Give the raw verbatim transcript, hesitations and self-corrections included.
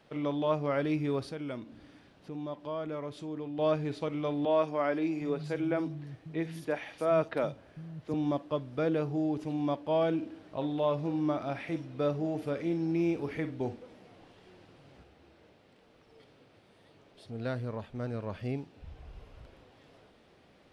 صلى الله عليه وسلم. ثم قال رسول الله صلى الله عليه وسلم: افتح فاك. ثم قبله ثم قال: اللهم أحبه فإني أحبه. بسم الله الرحمن الرحيم.